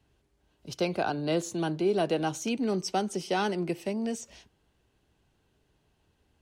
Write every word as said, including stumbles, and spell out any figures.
Ich denke an Nelson Mandela, der nach siebenundzwanzig Jahren im Gefängnis